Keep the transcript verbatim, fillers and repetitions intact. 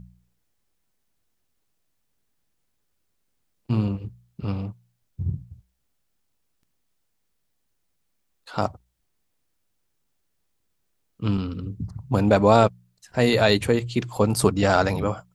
อืมอืมครับอืมเหมือนแบบว่าให้ไอช่วยคิดค้นสูตรยาอะไรอย่างงี้ป่ะ